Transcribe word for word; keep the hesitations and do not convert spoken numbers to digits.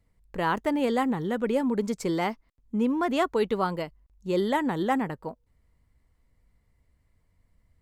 பிரார்த்தனை எல்லாம் நல்லபடியா முடிஞ்சுச்சுல்ல, நிம்மதியா போய்ட்டு வாங்க, எல்லாம் நல்லா நடக்கும்.